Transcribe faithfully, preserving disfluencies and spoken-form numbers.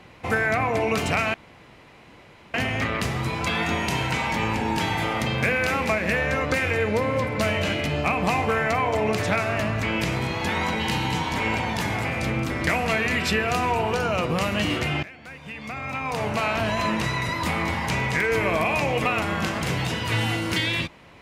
there all the time. Yeah, I'm a hillbilly wolf man, I'm hungry all the time. Gonna eat you all up, honey, and make you mine, all mine. Yeah, all mine.